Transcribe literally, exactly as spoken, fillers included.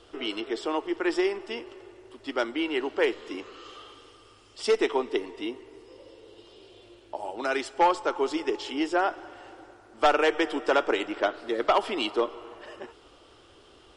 Bambini che sono qui presenti, tutti bambini e lupetti, siete contenti? Oh, una risposta così decisa varrebbe tutta la predica. Direi, bah, ho finito.